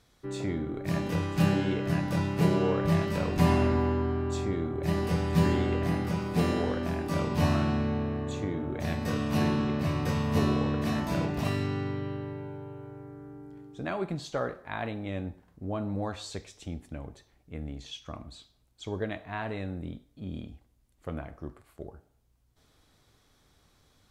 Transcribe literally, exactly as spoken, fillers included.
two and a three and a four and a one, two and a three and a four and a one, two and a three and a four and a one. So now we can start adding in one more sixteenth note in these strums. So we're going to add in the E from that group of four.